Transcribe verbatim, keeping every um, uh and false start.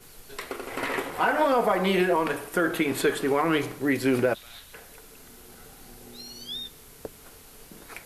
I don't know if I need it on the thirteen sixty-one. Let me resume that.